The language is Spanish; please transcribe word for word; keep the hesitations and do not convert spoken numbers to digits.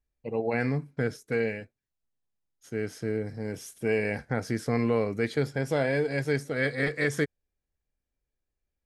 Pero bueno, este, sí, sí, este, así son los, de hecho, esa, esa, esa, histo- e- e- esa